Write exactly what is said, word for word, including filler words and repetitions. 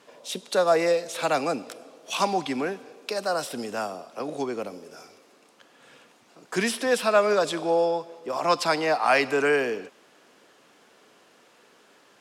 십자가의 사랑은 화목임을 깨달았습니다 라고 고백을 합니다. 그리스도의 사랑을 가지고 여러 장의 아이들을